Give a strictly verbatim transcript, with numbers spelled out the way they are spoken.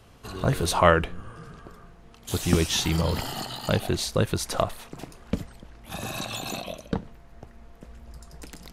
Life is hard with U H C mode. Life is life is tough.